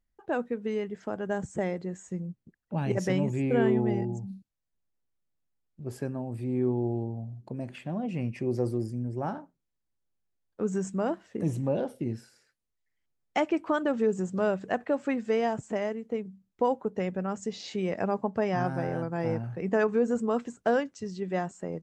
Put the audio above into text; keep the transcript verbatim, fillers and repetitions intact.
papel que eu vi ele fora da série, assim. E Uai, é você bem não estranho viu. mesmo. Você não viu. Como é que chama, gente? Os azulzinhos lá? Os Smurfs? Smurfs? É que quando eu vi os Smurfs, é porque eu fui ver a série tem pouco tempo, eu não assistia, eu não acompanhava ela Ah, na tá. época. Então eu vi os Smurfs antes de ver a série.